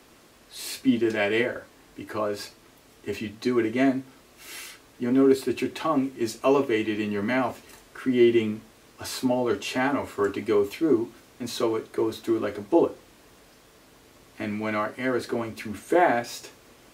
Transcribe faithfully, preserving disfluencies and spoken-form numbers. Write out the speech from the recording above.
speed of that air, because if you do it again, you'll notice that your tongue is elevated in your mouth, creating a smaller channel for it to go through, and so it goes through like a bullet. And when our air is going through fast,